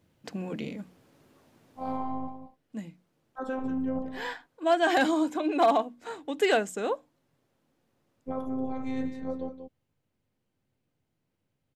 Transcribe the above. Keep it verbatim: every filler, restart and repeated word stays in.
동물이에요. 네. 맞아요. 맞아요. 정답. 어떻게 아셨어요? 라고 하기엔 제가 너무